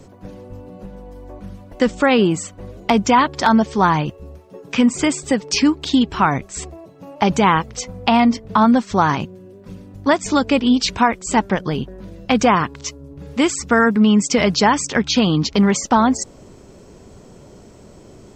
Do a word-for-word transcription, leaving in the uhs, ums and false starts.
The phrase, adapt on the fly, consists of two key parts, adapt and on the fly. Let's look at each part separately. Adapt. This verb means to adjust or change in response